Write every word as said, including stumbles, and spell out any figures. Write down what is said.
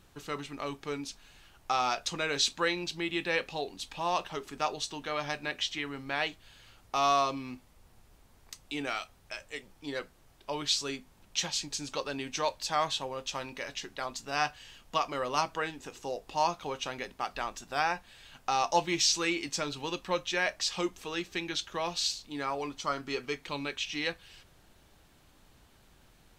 refurbishment opens. Uh, Tornado Springs Media Day at Paultons Park. Hopefully that will still go ahead next year in May. Um, you know, it, you know, obviously Chessington's got their new drop tower, so I want to try and get a trip down to there. Black Mirror Labyrinth at Thorpe Park, I want to try and get back down to there. Uh, obviously, in terms of other projects, hopefully, fingers crossed, you know, I want to try and be at VidCon next year.